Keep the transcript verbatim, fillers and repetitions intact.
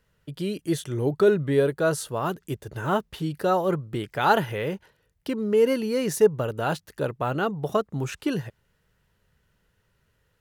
कि इस local beer का स्वाद इतना फीका और बेकार है कि मेरे लिए इसे बर्दाश्त कर पाना बहुत मुश्किल है।